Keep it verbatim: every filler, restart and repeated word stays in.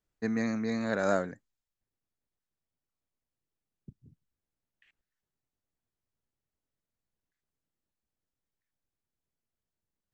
bien, bien, bien agradable.